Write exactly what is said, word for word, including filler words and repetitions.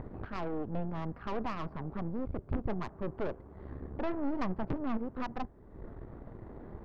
ไทยในงานเค้าท์ดาวน์ สองพันยี่สิบ ที่จังหวัดภูเก็ตเรื่องนี้หลังจากที่นายวิพัฒน์